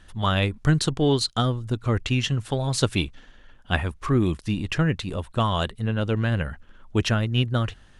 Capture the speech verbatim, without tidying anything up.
my principles of the Cartesian philosophy. I have proved the eternity of God in another manner, which I need not